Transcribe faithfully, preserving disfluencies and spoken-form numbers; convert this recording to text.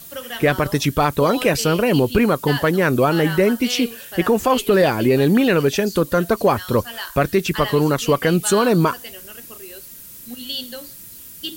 che ha partecipato anche a Sanremo, prima accompagnando Anna Identici e con Fausto Leali, e nel millenovecentottantaquattro partecipa con una sua canzone, Ma...